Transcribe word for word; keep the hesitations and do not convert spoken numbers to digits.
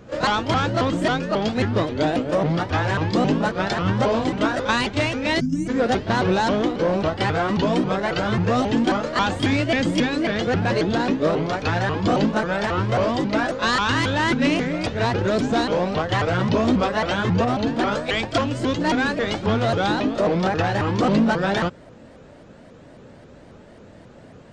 Así de siempre a la negra rosa que con su traje colorado